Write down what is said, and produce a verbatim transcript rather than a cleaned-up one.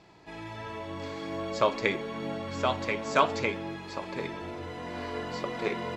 Self-tape. Self-tape. Self-tape. Self-tape. Self-tape.